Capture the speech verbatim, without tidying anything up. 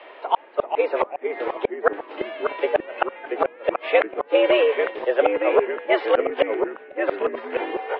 Piece of piece of piece of shit T V is a is